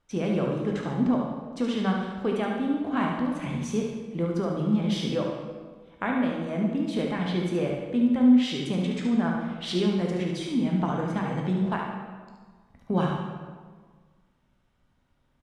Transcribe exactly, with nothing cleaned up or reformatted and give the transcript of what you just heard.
且有一个传统，就是呢会将冰块多采一些，留作明年使用。而每年冰雪大世界冰灯始建之初呢，使用的就是去年保留下来的冰块。哇！